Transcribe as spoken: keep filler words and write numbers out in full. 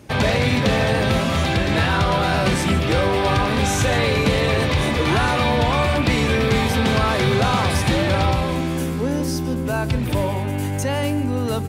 Back and forth, tangle up